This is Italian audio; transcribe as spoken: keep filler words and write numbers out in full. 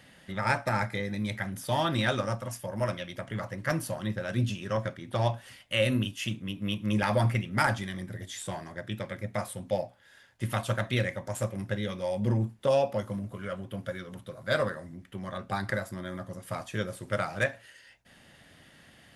privata che le mie canzoni, allora trasformo la mia vita privata in canzoni, te la rigiro, capito? E mi, ci- mi- mi- mi lavo anche l'immagine mentre che ci sono, capito? Perché passo un po', ti faccio capire che ho passato un periodo brutto, poi comunque lui ha avuto un periodo brutto davvero, perché un tumore al pancreas non è una cosa facile da superare,